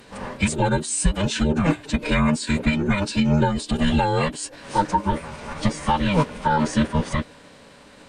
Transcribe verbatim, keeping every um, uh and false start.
He's one of seven children to parents who've been renting most of their lives. I forgot. Just sorry, I was